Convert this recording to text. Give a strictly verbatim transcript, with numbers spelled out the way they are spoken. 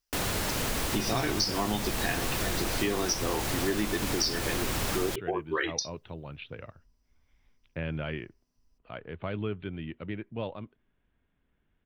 He thought it was normal to panic and to feel as though he really didn't deserve any good or great. Is how out to lunch they are. And I, I, if I lived in the, I mean, well, I'm,